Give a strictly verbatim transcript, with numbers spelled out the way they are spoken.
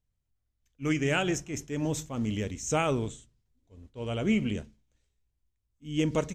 Lo ideal es que estemos familiarizados con toda la Biblia. Y en particular,